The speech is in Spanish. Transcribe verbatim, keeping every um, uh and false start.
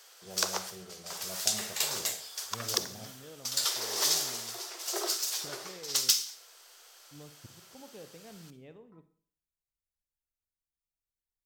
Ya le va a seguir la, la panza toda. Día de la muerte. Día de la muerte. Creo que... No, como que tengan miedo. Yo